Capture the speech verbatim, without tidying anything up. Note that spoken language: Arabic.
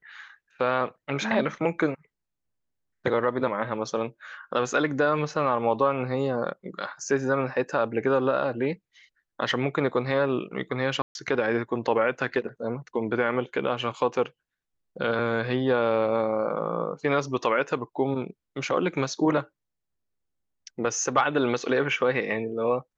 فمش مم. عارف، ممكن تجربي ده معاها مثلا. انا بسألك ده مثلا على موضوع ان هي حسيتي ده من ناحيتها قبل كده ولا لا، ليه؟ عشان ممكن يكون هي يكون هي شخص كده عادي، تكون طبيعتها كده، فاهمة؟ تكون بتعمل كده عشان خاطر آه، هي في ناس بطبيعتها بتكون، مش هقولك مسؤولة، بس بعد المسؤولية بشوية، يعني اللي هو